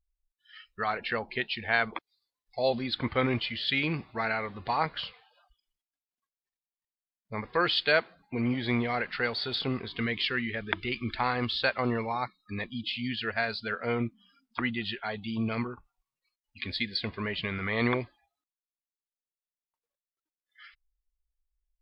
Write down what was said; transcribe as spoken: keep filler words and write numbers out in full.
Your audit trail kit should have all these components you see right out of the box. Now the first step when using the audit trail system is to make sure you have the date and time set on your lock and that each user has their own three-digit I D number. You can see this information in the manual.